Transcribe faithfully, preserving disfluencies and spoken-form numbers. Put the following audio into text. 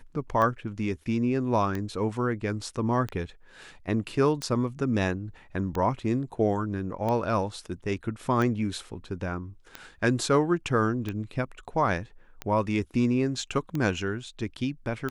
the part of the Athenian lines over against the market, and killed some of the men, and brought in corn and all else that they could find useful to them, and so returned and kept quiet, while the Athenians took measures to keep better